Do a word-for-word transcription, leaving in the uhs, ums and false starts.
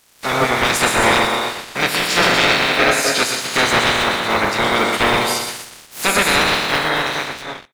Bürgermeister brauchen. In the future, maybe that's just because I'm not going to deal with the pros. Does it